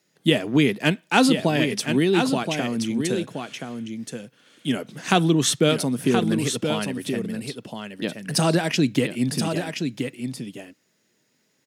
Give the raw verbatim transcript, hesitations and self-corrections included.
Yeah, weird. And as a yeah, player, weird. it's and really quite player, challenging. It's really to, quite challenging to, you know, have little spurts you know, on the field and then hit the pine every ten minutes. And then hit the pine every yeah. ten minutes. It's hard to actually get yeah. into. It's the hard game. to actually get into the game.